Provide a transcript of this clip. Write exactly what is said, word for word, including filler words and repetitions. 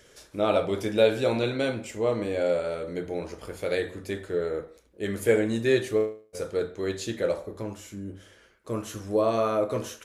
Non, la beauté de la vie en elle-même, tu vois, mais, euh, mais bon, je préférais écouter que... et me faire une idée, tu vois. Ça peut être poétique, alors que quand tu, quand tu vois, quand tu